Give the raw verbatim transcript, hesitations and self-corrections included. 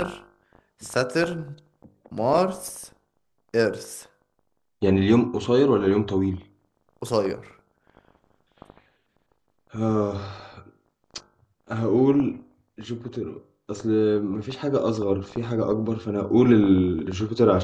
ساترن، مارس، ايرث. يعني اليوم قصير ولا اليوم طويل؟ قصير. آه هقول جوبيتر. اصل مفيش حاجة اصغر، في حاجة اكبر، فانا هقول ال- جوبيتر.